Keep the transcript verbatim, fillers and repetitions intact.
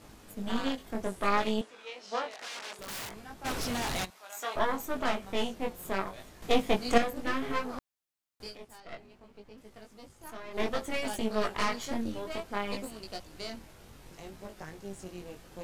needed for the body work so also by faith itself. If it does not have it's dead. So I'm able to receive what action multiplies. È importante inserire